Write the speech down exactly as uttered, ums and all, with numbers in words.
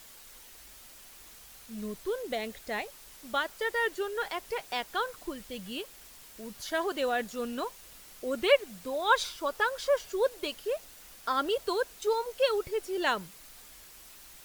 নতুন ব্যাঙ্কটায় বাচ্চাটার জন্য একটা অ্যাকাউন্ট খুলতে গিয়ে উৎসাহ দেওয়ার জন্য ওদের দশ শতাংশ সুদ দেখে আমি তো চমকে উঠেছিলাম।